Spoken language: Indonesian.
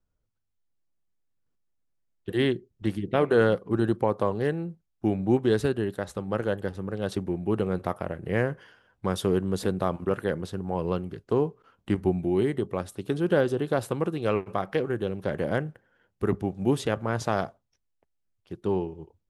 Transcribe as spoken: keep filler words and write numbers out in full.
Jadi di kita udah udah dipotongin bumbu biasa dari customer kan, customer ngasih bumbu dengan takarannya, masukin mesin tumbler kayak mesin molen gitu, dibumbui, diplastikin sudah. Jadi customer tinggal pakai udah dalam keadaan berbumbu siap masak gitu.